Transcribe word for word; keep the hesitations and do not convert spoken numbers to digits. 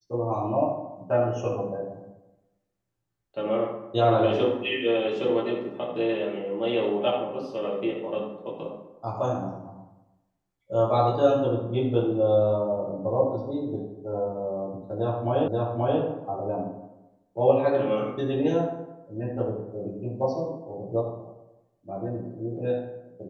تسيبها على النار وتعمل الشوربة بتاعتها. تمام. يعني شوف دي الشوربة دي بتتحط إيه يعني مية ولحمة بس ولا في حوارات بتحطها؟ هفهمك. آه بعد كده انت بتجيب ال- آه، البطاطس دي بت آه، بتخليها في ميه بتخليها في ميه على جنب. واول حاجه تمام. بتبتدي بيها ان انت بت- بتجيب بصل وبتقطع. بعدين بتجيب ايه